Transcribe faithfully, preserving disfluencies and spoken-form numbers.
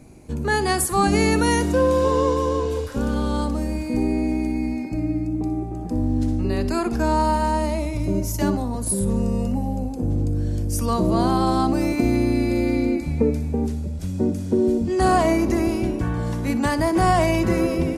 мене своїми думками. Не торкайся мого суму словами. Не йди від мене, не йди,